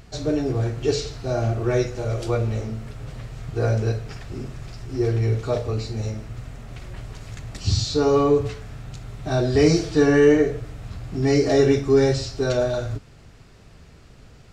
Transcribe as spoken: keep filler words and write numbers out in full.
Husband and wife, just uh, write uh, one name, the, the your, your couple's name. So uh, later, may I request uh,